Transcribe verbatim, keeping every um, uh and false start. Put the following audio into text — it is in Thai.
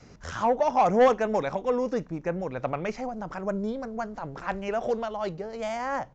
เขาก็ขอโทษกันหมดเลยเขาก็รู้สึกผิดกันหมดเลยแต่มันไม่ใช่วันสำคัญวันนี้มันวันสำคัญไงแล้วคนมารออีกเยอะแยะ